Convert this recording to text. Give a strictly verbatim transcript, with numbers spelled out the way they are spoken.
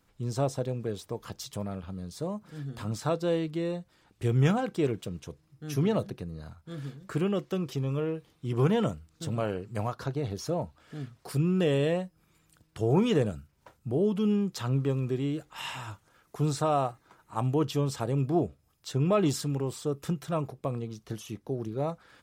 인사사령부에서도 같이 전화를 하면서 음흠. 당사자에게 변명할 기회를 좀 줬, 주면 음흠. 어떻겠느냐. 음흠. 그런 어떤 기능을 이번에는 정말 음흠. 명확하게 해서 음. 군내에 도움이 되는 모든 장병들이 아, 군사안보지원사령부 정말 있음으로써 튼튼한 국방력이 될 수 있고 우리가